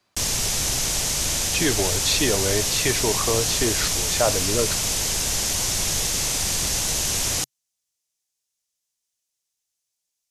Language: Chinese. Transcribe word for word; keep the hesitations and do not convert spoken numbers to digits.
巨果气为气树科气属下的一个种。